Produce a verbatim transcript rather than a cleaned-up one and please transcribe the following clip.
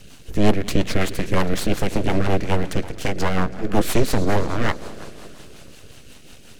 theater teachers together, see if they can get money together, take the kids out, and go see some real art.